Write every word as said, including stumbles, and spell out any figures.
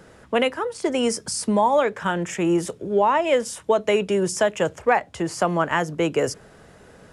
When it comes to these smaller countries, why is what they do such a threat to someone as big as